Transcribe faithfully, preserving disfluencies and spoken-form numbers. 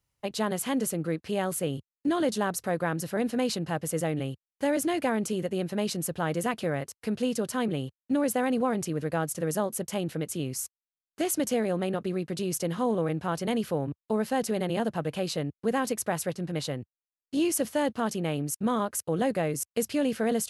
like Janus Henderson Group P L C. Knowledge Labs programs are for information purposes only. There is no guarantee that the information supplied is accurate, complete or timely, nor is there any warranty with regards to the results obtained from its use. This material may not be reproduced in whole or in part in any form, or referred to in any other publication, without express written permission. Use of third-party names, marks, or logos is purely for illustration.